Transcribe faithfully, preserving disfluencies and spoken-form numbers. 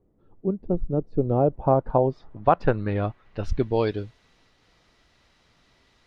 und das Nationalparkhaus Wattenmeer das Gebäude.